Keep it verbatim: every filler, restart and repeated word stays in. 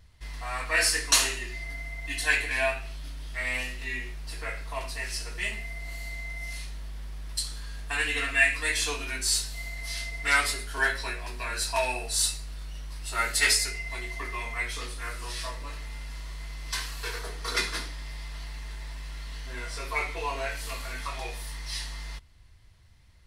Uh, basically, you, you take it out and you tip out the contents in a bin, and then you're going to make, make sure that it's mounted correctly on those holes. So test it when you put it on, make sure it's mounted on properly. Yeah, so if I pull on that, it's not going to come off.